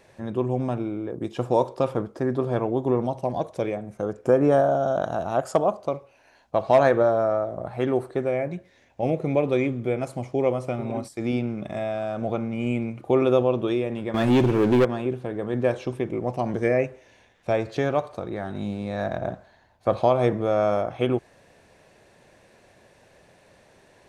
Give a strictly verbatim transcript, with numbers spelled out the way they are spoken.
يعني دول هم اللي بيتشافوا اكتر، فبالتالي دول هيروجوا للمطعم اكتر يعني، فبالتالي ه- هكسب اكتر. فالحوار هيبقى حلو في كده يعني. وممكن برضه اجيب ناس مشهورة مثلا مم. ممثلين، آه، مغنيين، كل ده برضه ايه يعني، جماهير دي جماهير، فالجماهير دي هتشوف المطعم بتاعي فهيتشهر اكتر يعني. آه، فالحوار هيبقى حلو.